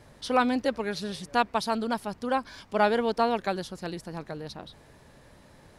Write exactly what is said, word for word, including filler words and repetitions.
solamente porque se les está pasando una factura por haber votado alcaldes socialistas y alcaldesas.